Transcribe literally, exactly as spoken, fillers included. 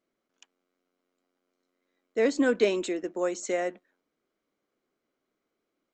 "There's no danger," the boy said.